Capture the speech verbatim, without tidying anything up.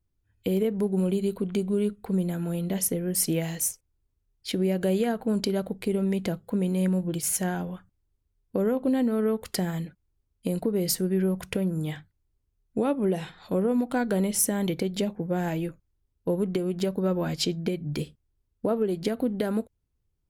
era ebbugumu liri ku diguli kkumi na mwenda Celsius. Kibuyaga ye akuntira ku kilomita kkumi n'emu buli ssaawa. Olwokuna n'olwokutaano enkuba esuubirwa okutonnya. Wabula olw'omukaaga ne Ssande tejja kubaayo, obudde bujja kuba bwa kiddedde, wabula ejja kuddamu